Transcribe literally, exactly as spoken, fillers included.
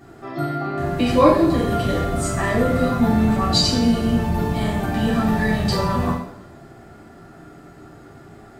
Before going to the kids, I would go home, watch T V, and be hungry until I'm home.